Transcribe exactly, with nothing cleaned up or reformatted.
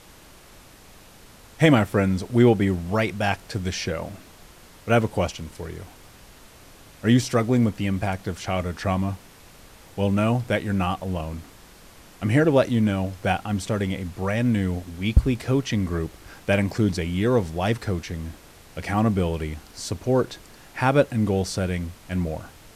Hey, my friends, we will be right back to the show. But I have a question for you. Are you struggling with the impact of childhood trauma? Well, know that you're not alone. I'm here to let you know that I'm starting a brand new weekly coaching group that includes a year of live coaching, accountability, support, habit and goal setting, and more.